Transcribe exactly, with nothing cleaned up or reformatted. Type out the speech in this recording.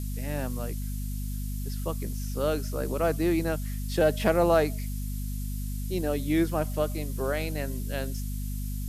damn, like, this fucking sucks. Like, what do I do? You know, should I try to, like, you know, use my fucking brain and, and